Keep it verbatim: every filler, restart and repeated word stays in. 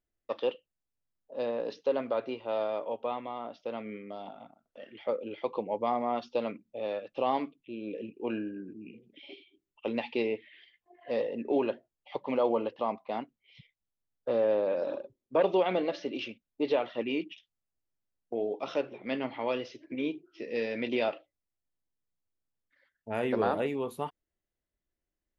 مستقر. آه، استلم بعديها أوباما، استلم آه، الح- الحكم أوباما، استلم آه، ترامب ال- ال- ال- خلينا نحكي آه، الأولى، الحكم الأول لترامب كان آه، برضو عمل نفس الإشي، اجى على الخليج وأخذ منهم حوالي ستمائة آه، مليار. ايوه تمام. ايوه صح.